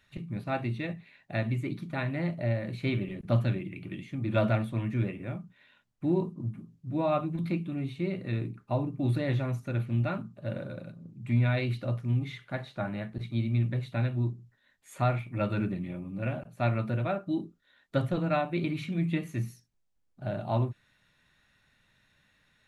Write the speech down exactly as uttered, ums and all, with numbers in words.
çekmiyor. Sadece e, bize iki tane e, şey veriyor, data veriyor gibi düşün. Bir radar sonucu veriyor. Bu bu abi bu teknoloji e, Avrupa Uzay Ajansı tarafından e, dünyaya işte atılmış kaç tane, yaklaşık yirmi yirmi beş tane bu SAR radarı deniyor bunlara. SAR radarı var. Bu datalar abi erişim ücretsiz. E, Avrupa